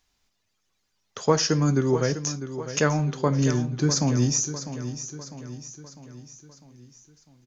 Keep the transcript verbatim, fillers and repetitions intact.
trois chemin de Lourette, quarante-trois mille deux cent dix